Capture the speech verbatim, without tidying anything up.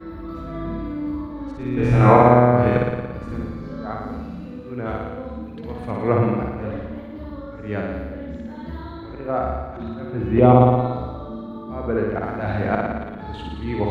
ست سنوات وهي دون توفر لهم الرياضة. الحقيقة الزيارة قابلت أعلى هيئات تسويقية